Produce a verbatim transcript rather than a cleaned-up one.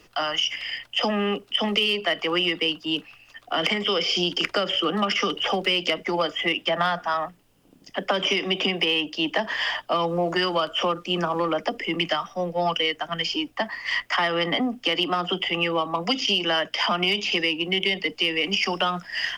呃从从的的这位预备的呃连做是给个数那么说筹备给就我去加拿大到去每天备给的呃我给我做的那路了的平米的香港的当然是的台湾人给的满足团友我们不记了长年前备的那段的这位你说当